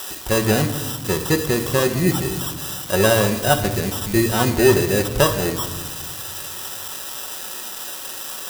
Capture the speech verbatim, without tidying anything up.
program for crypto card users, allowing applicants to be onboarded as partners.